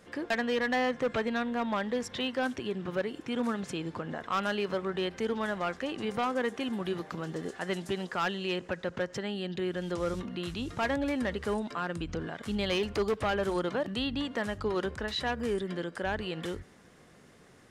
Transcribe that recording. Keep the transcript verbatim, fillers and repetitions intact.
கடந்த இரண்டாயிரத்து பதினான்காம் ஆண்டு ஸ்ரீகாந்த் என்பவரை திருமணம் செய்து கொண்டார். ஆனால் இவர்களுடைய திருமண வாழ்க்கை விவாகரத்தில் முடிவுக்கு வந்தது. அதன் பின் காலில் ஏற்பட்ட பிரச்சனை என்று இருந்து வரும் டிடி படங்களில் நடிக்கவும் ஆரம்பித்துள்ளார். இந்நிலையில் தொகுப்பாளர் ஒருவர் டிடி தனக்கு ஒரு கிரஷாக இருந்திருக்கிறார் என்று